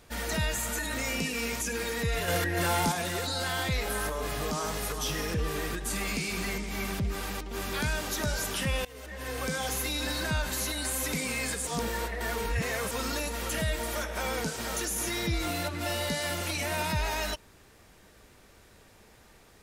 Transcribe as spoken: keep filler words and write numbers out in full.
Destiny to live a life of opportunity. I'm just kidding. Where I see love, she sees it. Where will it take for her to see a man behind?